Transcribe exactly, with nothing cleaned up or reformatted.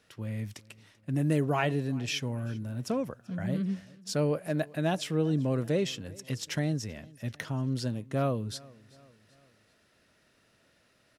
wave, and then they ride it into shore, and then it's over, right? Mm-hmm. So, and and that's really motivation. It's it's transient. It comes and it goes.